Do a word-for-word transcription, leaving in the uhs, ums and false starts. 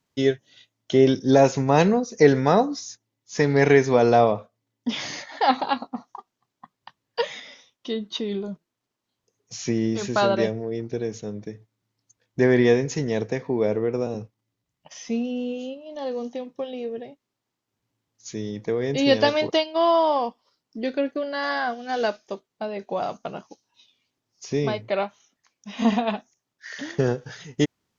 que las manos, el mouse, se me resbalaba. Qué chulo, Sí, qué se sentía padre. muy interesante. Debería de enseñarte a jugar, ¿verdad? Sí, en algún tiempo libre. Sí, te voy a Y yo enseñar a también jugar. tengo, yo creo que una, una laptop adecuada para jugar Sí. Minecraft.